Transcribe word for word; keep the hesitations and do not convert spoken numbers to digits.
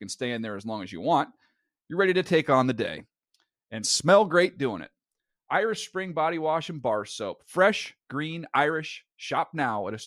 You can stay in there as long as you want. You're ready to take on the day and smell great doing it. Irish Spring Body Wash and Bar Soap. Fresh, green, Irish. Shop now at a